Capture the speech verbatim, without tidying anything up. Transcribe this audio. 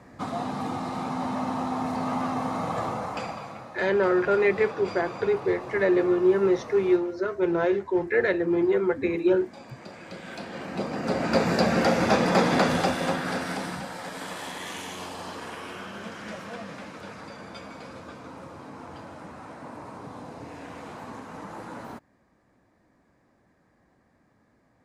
An alternative to factory painted aluminium is to use a vinyl coated aluminium material.